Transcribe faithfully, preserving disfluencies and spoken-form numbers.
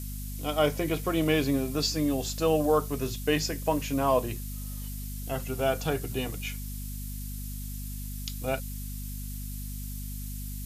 I think it's pretty amazing that this thing will still work with its basic functionality after that type of damage. That